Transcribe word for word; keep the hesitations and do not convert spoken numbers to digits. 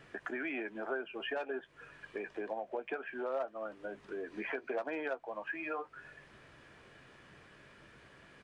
escribí en mis redes sociales, este, como cualquier ciudadano, en, en, en mi gente amiga, conocidos,